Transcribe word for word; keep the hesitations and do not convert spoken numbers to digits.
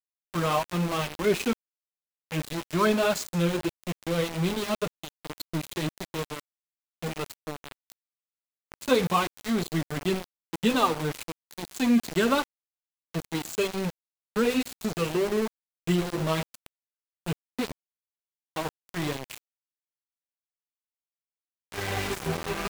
for our online worship. As you join us, know that you join many other people as we share together in this moment. So I invite you as we begin, begin our worship to sing together as we sing praise to the Lord, the Almighty, the King of creation.